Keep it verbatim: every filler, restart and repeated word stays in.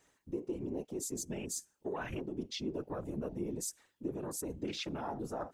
determina que esses bens, ou a renda obtida com a venda deles, deverão ser destinados a